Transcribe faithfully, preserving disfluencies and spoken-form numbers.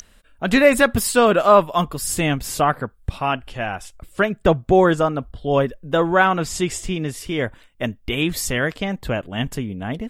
On today's episode of Uncle Sam's Soccer Podcast, Frank de Boer is unemployed, the round of sixteen is here, and Dave Sarachan to Atlanta United?